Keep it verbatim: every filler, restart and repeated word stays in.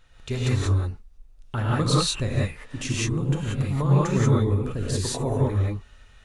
Gentlemen, I must beg that you will not make my drawing room place for quarrelling.